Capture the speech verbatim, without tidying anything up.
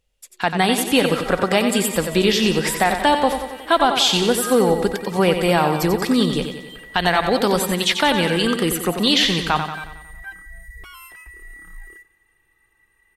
Одна из первых пропагандистов бережливых стартапов обобщила свой опыт в этой аудиокниге. Она работала с новичками рынка и с крупнейшими компаниями.